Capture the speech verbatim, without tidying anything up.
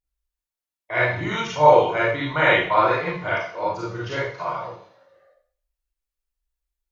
and huge hole had been made by the impact of the projectile.